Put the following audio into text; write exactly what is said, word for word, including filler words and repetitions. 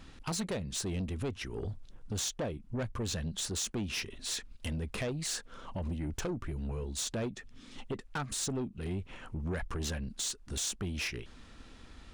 As against the individual, the state represents the species. In the case of a utopian world state, it absolutely represents the species.